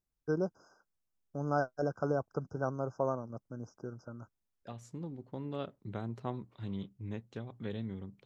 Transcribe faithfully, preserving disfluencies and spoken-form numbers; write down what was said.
Söyle. Onunla alakalı yaptığım planları falan anlatmanı istiyorum senden. Aslında bu konuda ben tam hani net cevap veremiyorum.